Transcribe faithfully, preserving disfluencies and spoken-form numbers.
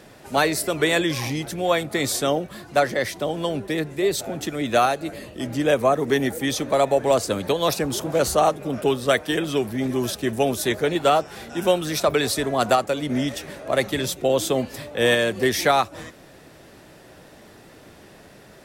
Mas também é legítimo a intenção da gestão não ter descontinuidade e de levar o benefício para a população. Então nós temos conversado com todos aqueles, ouvindo os que vão ser candidatos, e vamos estabelecer uma data limite para que eles possam é, deixar